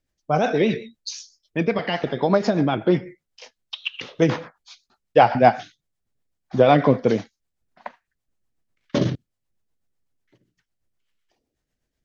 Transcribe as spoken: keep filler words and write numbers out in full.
Párate, ven. Vente para acá, que te coma ese animal, ven. Ven. Ya, ya. Ya la encontré.